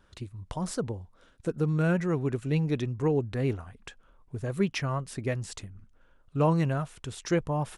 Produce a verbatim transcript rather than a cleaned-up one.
It's even possible that the murderer would have lingered in broad daylight, with every chance against him, long enough to strip off